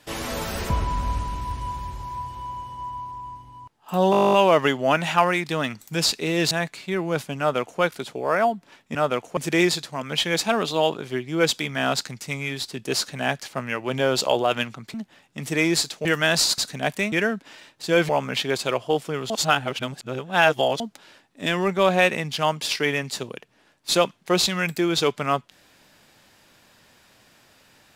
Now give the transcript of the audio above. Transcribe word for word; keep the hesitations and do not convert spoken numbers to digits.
Hello everyone, how are you doing? This is Nick here with another quick tutorial. Another quick today's tutorial, I'm going to show you guys how to resolve if your U S B mouse continues to disconnect from your Windows eleven computer. In today's tutorial, your mouse is connecting computer. So if I'm going to show you guys how to hopefully resolve how to have also, and we'll go ahead and jump straight into it. So first thing we're going to do is open up